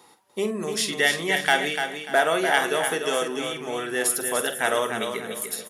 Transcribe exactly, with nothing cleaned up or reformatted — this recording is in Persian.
این نوشیدنی قوی برای اهداف دارویی مورد استفاده قرار می‌گرفت.